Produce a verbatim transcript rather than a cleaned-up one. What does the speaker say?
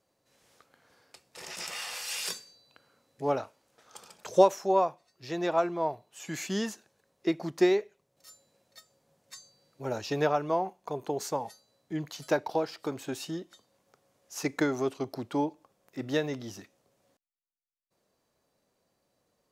Voilà. Trois fois, généralement, suffisent. Écoutez. Voilà, généralement, quand on sent une petite accroche comme ceci, c'est que votre couteau est bien aiguisé.